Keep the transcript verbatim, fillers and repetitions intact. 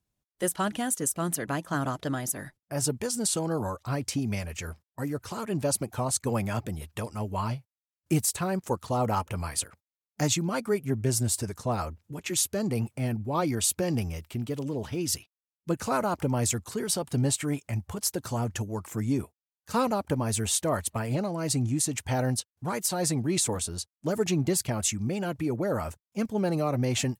This podcast is sponsored by Cloud Optimizer. As a business owner or I T manager, are your cloud investment costs going up and you don't know why? It's time for Cloud Optimizer. As you migrate your business to the cloud, what you're spending and why you're spending it can get a little hazy. But Cloud Optimizer clears up the mystery and puts the cloud to work for you. Cloud Optimizer starts by analyzing usage patterns, right-sizing resources, leveraging discounts you may not be aware of, implementing automation,